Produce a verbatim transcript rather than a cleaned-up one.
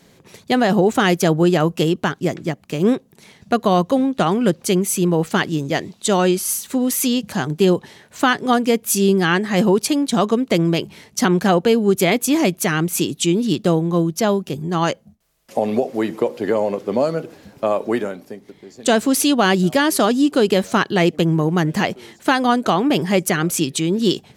因為好快就會有幾百人入境。不過工黨律政事務發言人在夫斯強調，法案嘅字眼係好清楚咁定明，尋求庇護者只係暫時轉移到澳洲境內。在夫斯話：而家所依據嘅法例並冇問題，法案講明係暫時轉移，